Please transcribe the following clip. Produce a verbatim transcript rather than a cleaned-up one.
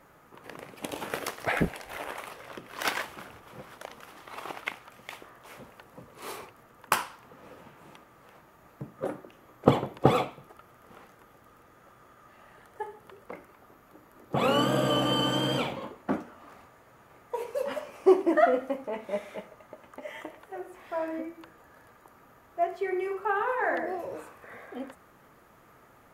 That's funny. That's your new car.